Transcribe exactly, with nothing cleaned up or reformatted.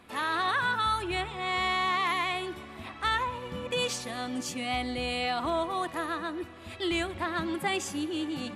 桃源，爱的圣泉流淌，流淌在心